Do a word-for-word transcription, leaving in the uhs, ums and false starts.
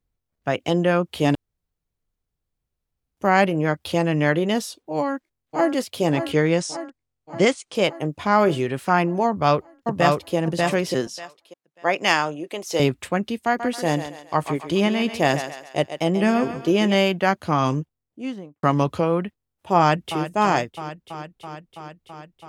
by Endo Canon. Pride in your Canon nerdiness, or are just Canon curious? This kit empowers you to find more about the best cannabis choices. Right now, you can save twenty-five percent off your D N A test at endo D N A dot com using promo code P O D twenty-five.